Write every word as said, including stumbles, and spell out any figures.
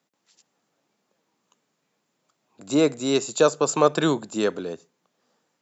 где где я сейчас посмотрю где блядь